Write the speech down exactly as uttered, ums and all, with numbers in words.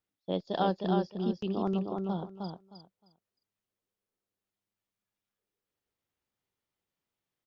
So it's the alchemist keeping on of the parts.